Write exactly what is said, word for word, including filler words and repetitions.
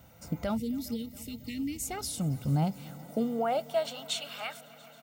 Então vamos logo focar nesse assunto, né? Como é que a gente